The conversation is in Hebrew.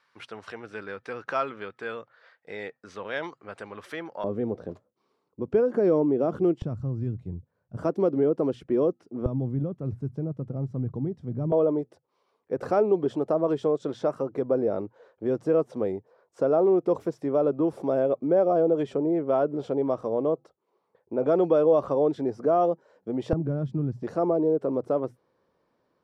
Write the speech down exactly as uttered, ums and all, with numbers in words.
שאתם הופכים את זה ליותר קל ויותר אה, זורם, ואתם אלופים, אוהבים אתכם. בפרק היום אירחנו את שחר זירקין, אחת מהדמויות המשפיעות והמובילות על סצנת הטרנס המקומית וגם העולמית. התחלנו בשנותיו הראשונות של שחר כבליין ויוצר עצמאי, צללנו לתוך פסטיבל הדוף מהרעיון הראשוני ועד לשנים האחרונות, נגענו באירוע האחרון שנסגר, ומשם גלשנו לשיחה מעניינת על מצב